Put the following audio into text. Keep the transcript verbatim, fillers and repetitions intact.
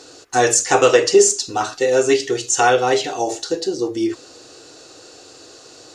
Als Kabarettist machte er sich durch zahlreiche Auftritte sowie